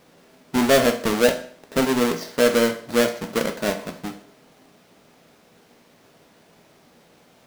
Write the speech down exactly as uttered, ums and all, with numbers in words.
You now have to wait twenty minutes further just to get a cup of coffee.